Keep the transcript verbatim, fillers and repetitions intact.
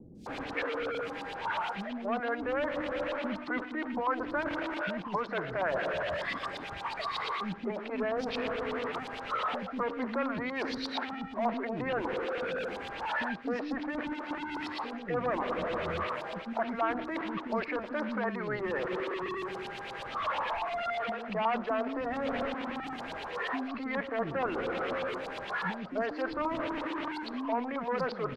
One hundred fifty point तक हो सकता है। इनकी range tropical reefs of Indian, Pacific एवं अटलांटिक ओशन तक फैली हुई है। क्या आप जानते हैं कि ये टर्टल वैसे तो ओमनिवोरस होते